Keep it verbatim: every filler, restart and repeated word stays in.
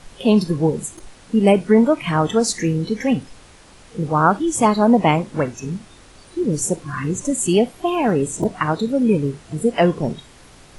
came to the woods, he led Brindle Cow to a stream to drink, and while he sat on the bank waiting, he was surprised to see a fairy slip out of a lily as it opened.